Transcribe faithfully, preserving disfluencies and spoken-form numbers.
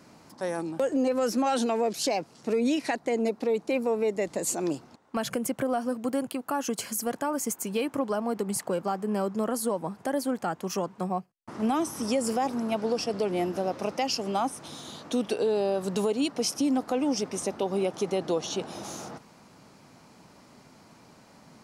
Постоянно. Невозможно взагалі проїхати, не пройти, ви видите самі. Мешканці прилеглих будинків кажуть, зверталися з цією проблемою до міської влади неодноразово, та результату жодного. У нас є звернення, було ще до Лєнделя, про те, що в нас тут е, в дворі постійно калюжі після того, як іде дощ.